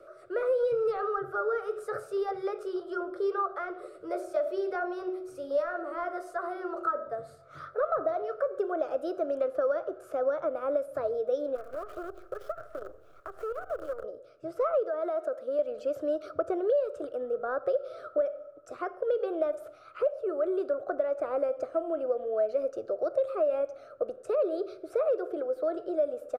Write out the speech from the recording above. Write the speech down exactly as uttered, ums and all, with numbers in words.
ما هي النعم والفوائد الشخصية التي يمكن أن نستفيد من صيام هذا الشهر المقدس؟ رمضان يقدم العديد من الفوائد سواء على الصعيدين الروحي والشخصي. الصيام اليومي يساعد على تطهير الجسم وتنمية الانضباط والتحكم بالنفس، حيث يولد القدرة على التحمل ومواجهة ضغوط الحياة، وبالتالي يساعد في الوصول إلى الاستقرار